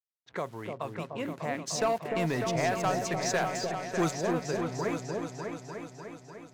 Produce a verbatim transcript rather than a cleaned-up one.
Discovery of the impact self-image has on success was one of the great